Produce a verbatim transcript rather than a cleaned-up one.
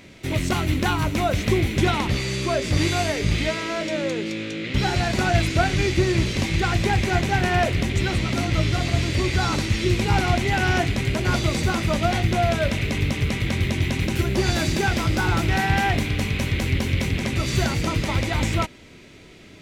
Responsabilidad no es tuya, pues si no le tienes, pero no es permitir que alguien te tiene. Si los patronos no te lo disfrutan y no lo niegues, ganando tanto veces, tú tienes que mandar a mí. No seas tan payaso.